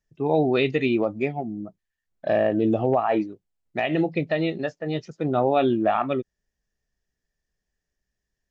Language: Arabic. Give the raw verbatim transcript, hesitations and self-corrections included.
بتوعه وقدر يوجههم آه، للي هو عايزه. مع ان ممكن تاني ناس تانية تشوف ان هو اللي عمله